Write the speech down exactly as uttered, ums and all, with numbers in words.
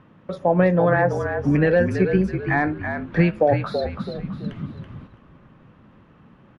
was formerly known as Mineral City and Three Forks.